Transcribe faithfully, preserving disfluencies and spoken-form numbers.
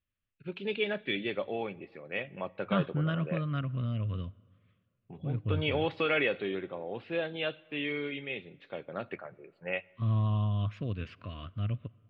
吹き抜けになっている家が多いんですよね。まあったかいあ、とこなるほど、なので。なるほど、なるほど。もうほい本当にオーほいほい。ストラリアというよりかはオセアニアっていうイメージに近いかなって感じですね。ああ、そうですか。なるほど。